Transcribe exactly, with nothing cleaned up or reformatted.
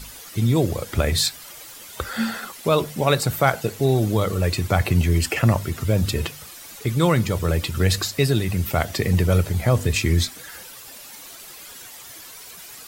in your workplace? Well, while it's a fact that all work-related back injuries cannot be prevented, ignoring job-related risks is a leading factor in developing health issues